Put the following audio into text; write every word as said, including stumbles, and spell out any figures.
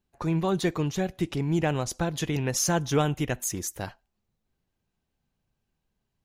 Coinvolge concerti che mirano a spargere il messaggio antirazzista.